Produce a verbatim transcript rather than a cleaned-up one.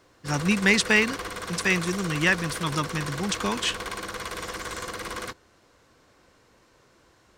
Je gaat niet meespelen in tweeëntwintig, maar jij bent vanaf dat moment de bondscoach.